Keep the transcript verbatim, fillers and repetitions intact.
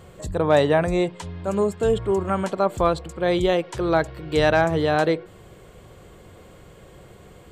करवाए जाएंगे। तो दोस्तों इस टूरनामेंट का फर्स्ट प्राइज़ है एक लख ग्यारह हज़ार एक